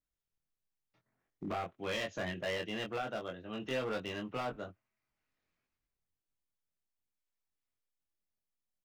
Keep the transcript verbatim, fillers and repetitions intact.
Va, pues, esa gente allá tiene plata, parece mentira, pero tienen plata.